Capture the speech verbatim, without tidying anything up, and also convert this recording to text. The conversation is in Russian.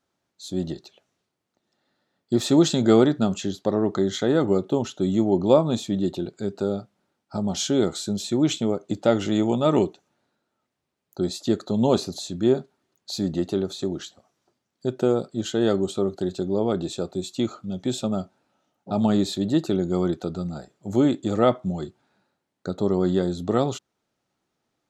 свидетель. И Всевышний говорит нам через пророка Ишаягу о том, что его главный свидетель – это ха-Машиах, Сын Всевышнего, и также его народ, то есть те, кто носят в себе свидетеля Всевышнего. Это Ишаягу сорок третья глава, десятый стих, написано: «А мои свидетели, говорит Адонай, вы и раб мой, которого я избрал,